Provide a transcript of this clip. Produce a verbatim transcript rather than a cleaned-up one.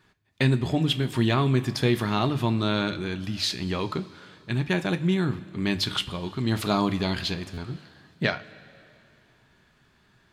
En het begon dus met, voor jou met de twee verhalen van uh, Lies en Joke. En heb jij uiteindelijk meer mensen gesproken? Meer vrouwen die daar gezeten hebben? Ja.